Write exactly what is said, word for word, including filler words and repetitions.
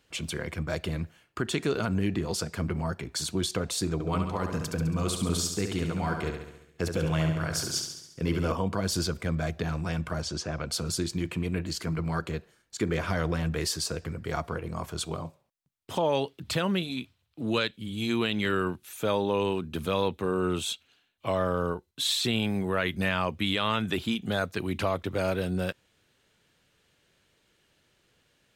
are going to come back in, particularly on new deals that come to market, because we start to see the one part that's been most, most sticky in the market has been land prices. And even though home prices have come back down, land prices haven't. So as these new communities come to market, it's going to be a higher land basis that they're going to be operating off as well. Paul, tell me what you and your fellow developers are seeing right now beyond the heat map that we talked about and the